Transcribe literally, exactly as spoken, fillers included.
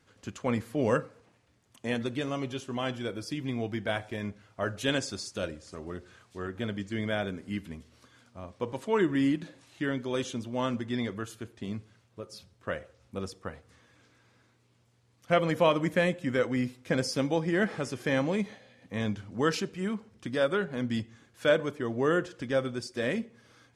to twenty-four. And again, let me just remind you that this evening we'll be back in our Genesis study. So we're, we're going to be doing that in the evening. Uh, but before we read here in Galatians one, beginning at verse fifteen, let's pray. Let us pray. Heavenly Father, we thank you that we can assemble here as a family and worship you together and be fed with your word together this day.